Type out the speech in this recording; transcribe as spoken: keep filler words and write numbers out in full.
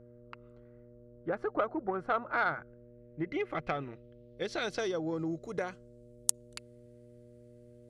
Yase kwaku bonsam a ne din fata no esan sɛ yɛwɔ no wukuda